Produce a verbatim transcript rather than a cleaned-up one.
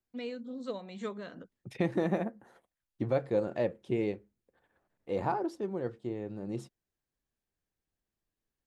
meio dos homens jogando. Que bacana. É, porque é raro ser mulher, porque n- nesse